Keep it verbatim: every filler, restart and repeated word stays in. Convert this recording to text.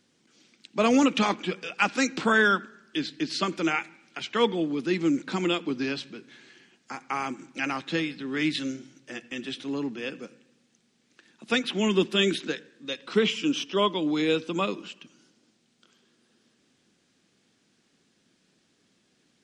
But I want to talk to, I think prayer is, is something I, I struggle with even coming up with this, but I, I, and I'll tell you the reason in, in just a little bit, but I think it's one of the things that, that Christians struggle with the most.